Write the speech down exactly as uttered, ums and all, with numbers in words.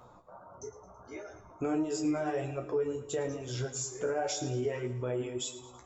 Но не знаю, инопланетяне же страшные, я их боюсь.